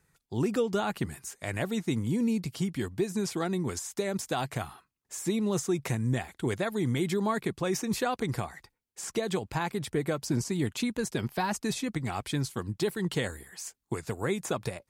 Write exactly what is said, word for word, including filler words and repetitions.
legal documents, and everything you need to keep your business running with Stamps dot com. Seamlessly connect with every major marketplace and shopping cart. Schedule package pickups and see your cheapest and fastest shipping options from different carriers with rates up to